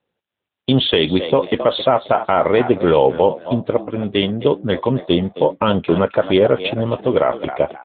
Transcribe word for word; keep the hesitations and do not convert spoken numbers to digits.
In seguito è passata a Rede Globo, intraprendendo nel contempo anche una carriera cinematografica.